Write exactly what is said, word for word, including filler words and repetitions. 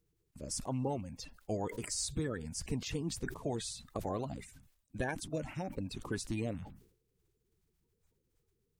us. A moment or experience can change the course of our life. That's what happened to Christiana.